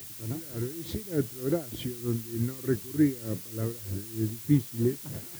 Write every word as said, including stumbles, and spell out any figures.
Claro, ese era el Horacio, donde no recurría a palabras difíciles.